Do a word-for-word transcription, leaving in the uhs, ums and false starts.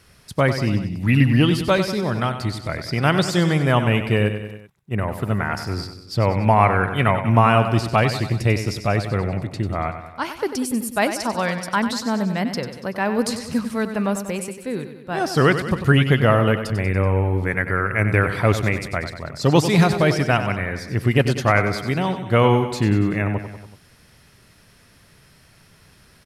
Spicy, really, really spicy, or not too spicy? And I'm assuming they'll make it, you know, for the masses. So moderate, you know, mildly spiced. So you can taste the spice, but it won't be too hot. I have a decent spice tolerance. I'm just not inventive. Like, I will just go for the most basic food. But yeah, so it's paprika, garlic, tomato, vinegar, and their house-made spice blend. So we'll see how spicy that one is. If we get to try this, we don't go to animal...